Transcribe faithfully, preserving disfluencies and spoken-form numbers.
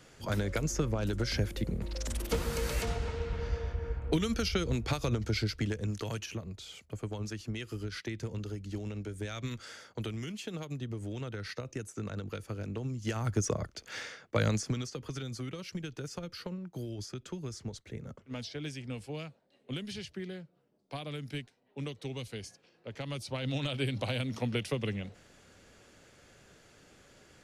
eine ganze Weile beschäftigen. Olympische und Paralympische Spiele in Deutschland. Dafür wollen sich mehrere Städte und Regionen bewerben. Und in München haben die Bewohner der Stadt jetzt in einem Referendum Ja gesagt. Bayerns Ministerpräsident Söder schmiedet deshalb schon große Tourismuspläne. Man stelle sich nur vor, Olympische Spiele, Paralympik und Oktoberfest. Da kann man zwei Monate in Bayern komplett verbringen.